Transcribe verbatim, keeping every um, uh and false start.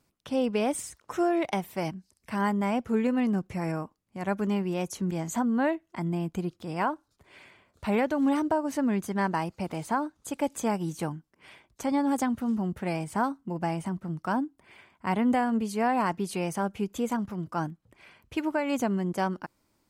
케이비에스 쿨 에프엠 강한나의 볼륨을 높여요. 여러분을 위해 준비한 선물 안내해 드릴게요. 반려동물 함바구스 물지마 마이패드에서 치카치약 이 종, 천연 화장품 봉프레에서 모바일 상품권, 아름다운 비주얼 아비주에서 뷰티 상품권, 피부관리 전문점